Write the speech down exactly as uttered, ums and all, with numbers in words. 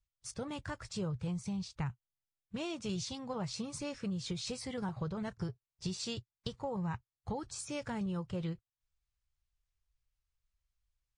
勤め各地を転戦した。明治維新後は新政府に出仕するがほどなく、自死以降は高知政界における